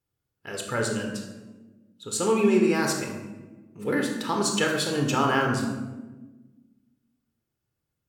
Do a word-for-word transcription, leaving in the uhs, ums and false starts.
as president. So some of you may be asking, where's Thomas Jefferson and John Adams?